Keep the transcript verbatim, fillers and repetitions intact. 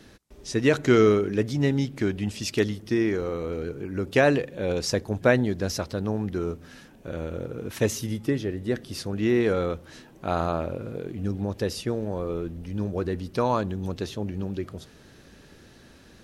C'est-à-dire que la dynamique d'une fiscalité euh, locale euh, s'accompagne d'un certain nombre de euh, facilités, j'allais dire, qui sont liées euh, à une augmentation euh, du nombre d'habitants, à une augmentation du nombre des consommateurs.